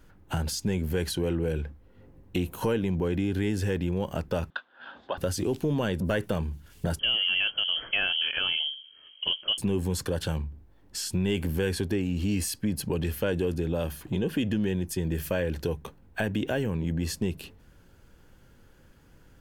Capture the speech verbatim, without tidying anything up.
And snake vex well well. He coil him body, raise head, he won't attack. But as he open mouth, bite him. Na no even scratch him. Snake vex so he he spits, but the fire just they laugh. You know if you do me anything, the fire talk. I be iron, you be snake.